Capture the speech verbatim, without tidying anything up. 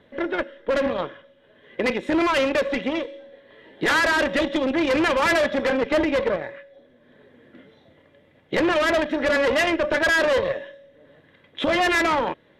போடணும். இன்னைக்கு சினிமா இண்டஸ்ட்ரிக்கு யார் யாரு ஜெயிச்சு வந்து என்ன வாழ வச்சிருக்காங்க கேள்வி கேட்கிறேன். என்ன வாழ வச்சிருக்காங்க? ஏன் இந்த தகராறு? சுயநலம்.